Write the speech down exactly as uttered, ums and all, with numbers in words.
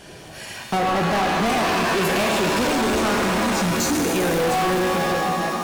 uh, about that is actually putting the proclamation to the areas where